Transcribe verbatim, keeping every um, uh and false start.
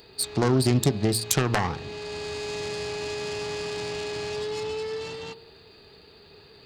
flows into this turbine.